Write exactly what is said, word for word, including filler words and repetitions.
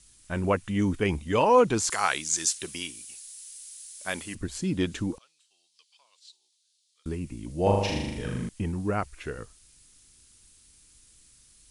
And what do you think your disguise is to be? And he proceeded to unfold the parcel, the lady watching him in rapture.